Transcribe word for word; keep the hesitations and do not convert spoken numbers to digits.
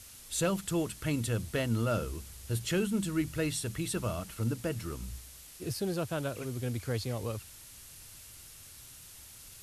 Self-taught painter Ben Lowe has chosen to replace a piece of art from the bedroom. As soon as I found out we were going to be creating artwork